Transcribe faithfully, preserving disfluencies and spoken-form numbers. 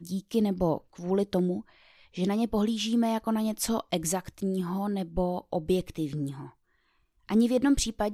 díky nebo kvůli tomu, že na ně pohlížíme jako na něco exaktního nebo objektivního. Ani v jednom případě